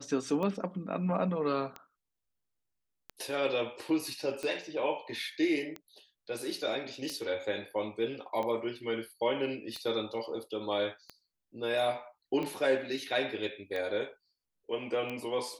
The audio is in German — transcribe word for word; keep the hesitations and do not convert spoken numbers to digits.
Hast du dir sowas ab und an mal an, oder? Tja, da muss ich tatsächlich auch gestehen, dass ich da eigentlich nicht so der Fan von bin, aber durch meine Freundin ich da dann doch öfter mal, naja, unfreiwillig reingeritten werde und dann sowas